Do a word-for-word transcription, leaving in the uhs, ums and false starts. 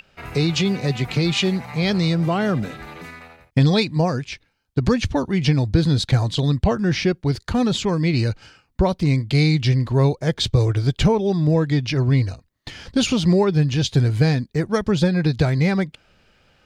aging, education, and the environment. In late March, the Bridgeport Regional Business Council, in partnership with Connoisseur Media, brought the Engage and Grow Expo to the Total Mortgage Arena. This was more than just an event. It represented a dynamic